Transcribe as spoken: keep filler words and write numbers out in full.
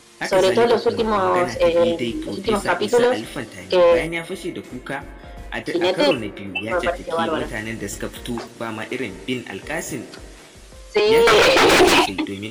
sobre todo los últimos, eh, los últimos capítulos, que a karo na biyu ya tattaki mutanen da suka fito ba ma irin bin alkasin.